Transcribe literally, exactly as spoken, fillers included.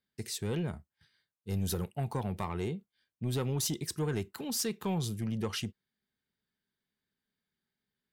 sexuelle, et nous allons encore en parler. Nous avons aussi exploré les conséquences du leadership